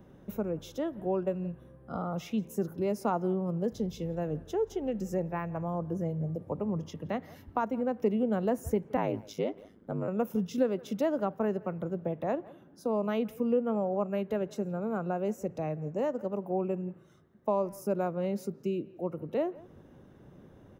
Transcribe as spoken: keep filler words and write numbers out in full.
ஃபர் வச்சுட்டு golden sheets இருக்கு இல்லையா, ஸோ அதுவும் வந்து சின்ன சின்னதாக வச்சு சின்ன டிசைன் ரேண்டமாக ஒரு டிசைன் வந்து போட்டு முடிச்சுக்கிட்டேன். பார்த்திங்கன்னா தெரியும் நல்லா செட் ஆகிடுச்சு. நம்ம நல்லா ஃப்ரிட்ஜில் வச்சுட்டு அதுக்கப்புறம் இது பண்ணுறது பெட்டர். ஸோ நைட் ஃபுல்லு நம்ம ஓவர் நைட்டாக வச்சதுனால நல்லாவே செட் ஆகிருந்தது. அதுக்கப்புறம் கோல்டன் பால்ஸ் எல்லாமே சுற்றி போட்டுக்கிட்டு